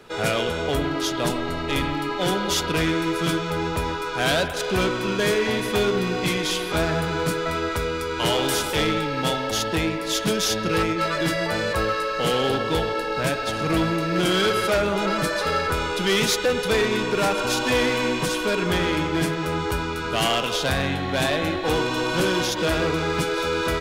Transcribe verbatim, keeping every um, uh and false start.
Help ons dan in ons streven, het clubleven is fijn. Als eenmaal steeds gestreden, ook op het groene veld. Twist en tweedracht steeds vermeden, daar zijn wij opgesteld.